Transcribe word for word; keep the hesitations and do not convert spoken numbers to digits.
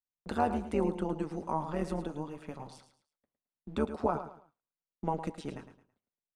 graviter autour de vous en raison de vos références. De quoi manque-t-il?